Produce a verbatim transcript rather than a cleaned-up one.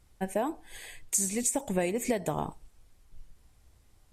tezlit taqbaylit ladɣa.